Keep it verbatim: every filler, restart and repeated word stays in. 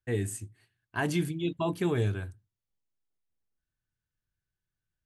Esse. Adivinha qual que eu era?